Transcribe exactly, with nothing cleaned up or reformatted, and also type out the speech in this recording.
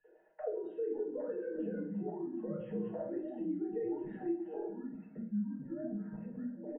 I'll say goodbye to Jim Ford, brush your family, see you again, speak forward.